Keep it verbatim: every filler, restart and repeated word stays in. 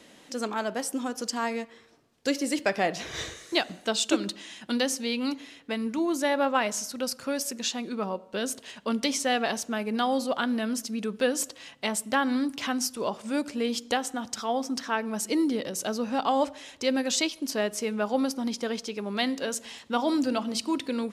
Das ist am allerbesten heutzutage durch die Sichtbarkeit. Ja, das stimmt. Und deswegen, wenn du selber weißt, dass du das größte Geschenk überhaupt bist und dich selber erstmal genauso annimmst, wie du bist, erst dann kannst du auch wirklich das nach draußen tragen, was in dir ist. Also hör auf, dir immer Geschichten zu erzählen, warum es noch nicht der richtige Moment ist, warum du noch nicht gut genug